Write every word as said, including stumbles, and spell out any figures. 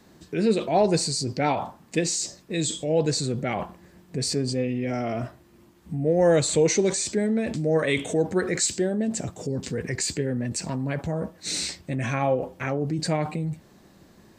This is all this is about. This is all this is about. This is a uh, more a social experiment, more a corporate experiment, a corporate experiment on my part, and how I will be talking.